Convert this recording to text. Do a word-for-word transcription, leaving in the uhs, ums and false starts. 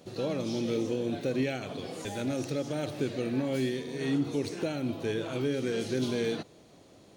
Ora il mondo del volontariato e da un'altra parte per noi è importante avere delle